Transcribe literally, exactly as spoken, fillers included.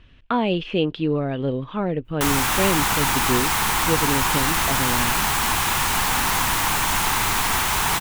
I think you are a little hard upon your friend, said the goose, with an attempt at a laugh.